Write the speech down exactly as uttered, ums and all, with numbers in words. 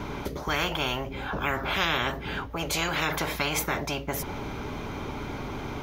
plaguing our path, we do have to face that deepest